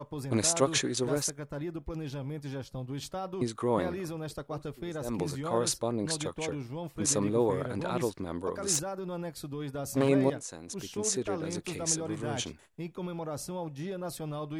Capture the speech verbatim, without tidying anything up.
When a structure is arrested, is growing, resembles a corresponding structure in some lower and adult member of the cell, may in one sense be considered as a case of reversion.